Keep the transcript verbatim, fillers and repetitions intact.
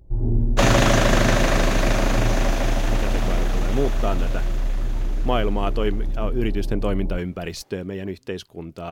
Tulee muuttaa tätä maailmaa, toim- yritysten toimintaympäristöä, meidän yhteiskuntaa.